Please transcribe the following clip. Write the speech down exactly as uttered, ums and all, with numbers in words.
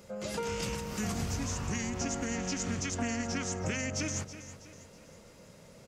Peaches, peaches, peaches, peaches, peaches, peaches.